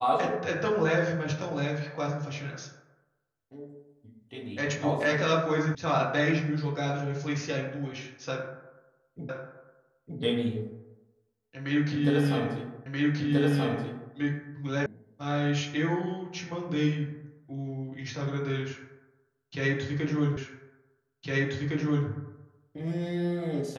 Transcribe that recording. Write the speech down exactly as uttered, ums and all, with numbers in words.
É, é tão leve, mas tão leve que quase não faz diferença. Entendi. É tipo, Nossa. é aquela coisa de, sei lá, dez mil jogadas vai influenciar em duas, sabe? Entendi. É meio que... Interessante. É meio que... Interessante. Meio leve. Mas eu te mandei o Instagram deles. Que aí tu fica de olho. Que aí tu fica de olho. Hum,